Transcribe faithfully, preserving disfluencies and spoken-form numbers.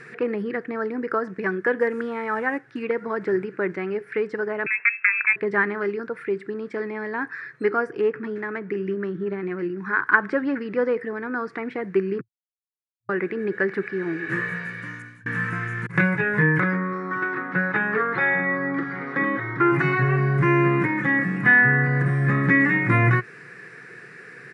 के नहीं रखने वाली हूँ बिकॉज भयंकर गर्मी है और यार कीड़े बहुत जल्दी पड़ जाएंगे। फ्रिज वगैरह के जाने वाली हूँ तो फ्रिज भी नहीं चलने वाला बिकॉज एक महीना मैं दिल्ली में ही रहने वाली हूँ। हाँ, आप जब ये वीडियो देख रहे हो ना, मैं उस टाइम शायद दिल्ली ऑलरेडी निकल चुकी हूँ।